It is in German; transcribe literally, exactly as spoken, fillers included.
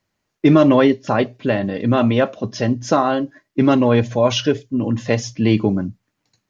Immer neue Zeitpläne, immer mehr Prozentzahlen, immer neue Vorschriften und Festlegungen.